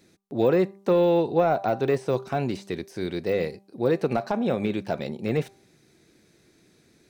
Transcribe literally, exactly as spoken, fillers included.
ウォレットはアドレスを管理しているツールで、ウォレットの中身を見るために エヌエフティー